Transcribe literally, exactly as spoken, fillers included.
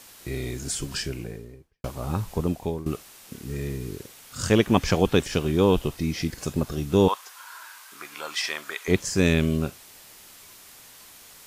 זה סוג של פשרה. קודם כל, חלק מהפשרות האפשריות אותי אישית קצת מטרידות, בגלל שהן בעצם